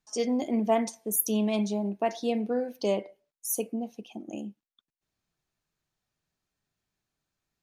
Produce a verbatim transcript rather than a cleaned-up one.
didn't invent the steam engine, but he improved it significantly.